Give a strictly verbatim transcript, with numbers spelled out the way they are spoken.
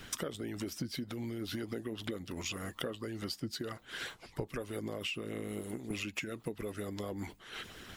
Z każdej inwestycji dumny z jednego względu, że każda inwestycja poprawia nasze życie, poprawia nam